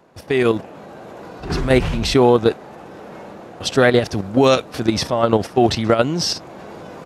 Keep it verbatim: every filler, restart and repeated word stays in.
the field, just making sure that Australia have to work for these final forty runs.